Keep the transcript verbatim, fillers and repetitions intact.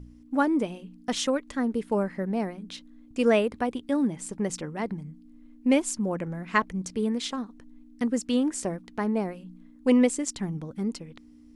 One day, a short time before her marriage, delayed by the illness of Mister Redmond, Miss Mortimer happened to be in the shop, and was being served by Mary when Missus Turnbull entered.